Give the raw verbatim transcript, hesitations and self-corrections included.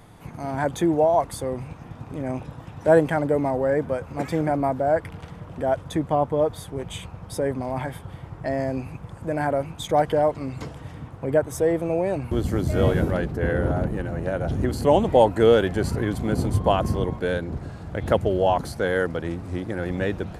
Uh, I had two walks, so, you know, that didn't kind of go my way, but my team had my back. Got two pop-ups, which saved my life. And then I had a strikeout, and we got the save and the win. He was resilient right there. Uh, you know, he had a, he was throwing the ball good. He just he was missing spots a little bit, and a couple walks there. But he, he you know he made the